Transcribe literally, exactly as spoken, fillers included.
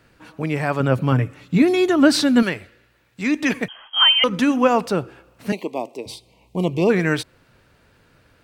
when you have enough money. You need to listen to me. You do, do well to think about this. When a billionaire's